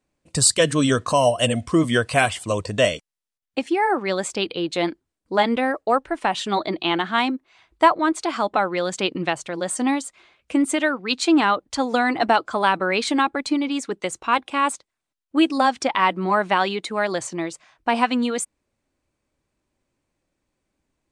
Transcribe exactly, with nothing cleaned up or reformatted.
to schedule your call and improve your cash flow today. If you're a real estate agent, lender, or professional in Anaheim that wants to help our real estate investor listeners, consider reaching out to learn about collaboration opportunities with this podcast. We'd love to add more value to our listeners by having you